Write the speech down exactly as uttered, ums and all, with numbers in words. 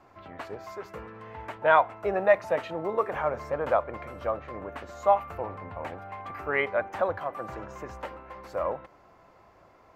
to use this system. Now, in the next section, we'll look at how to set it up in conjunction with the soft phone component to create a teleconferencing system. So,